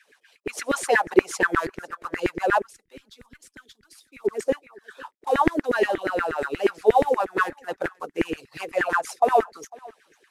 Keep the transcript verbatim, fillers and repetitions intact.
E se você abrisse a máquina para poder revelar, você perdia o restante dos filmes, né? Quando ela levou a máquina para poder revelar as fotos,